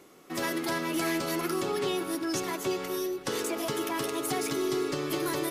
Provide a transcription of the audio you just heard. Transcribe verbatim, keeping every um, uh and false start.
Твоя я не могу не выпускать цветы, цветы, как экстаз, и